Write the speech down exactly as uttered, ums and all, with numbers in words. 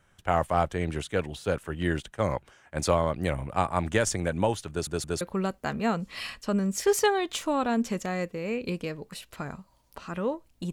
Power Five teams, your schedule's set for years to come. And so, you know, I'm guessing that most of this, this, this. 골랐다면 저는 스승을 추월한 제자에 대해 얘기해보고 싶어요. 바로 이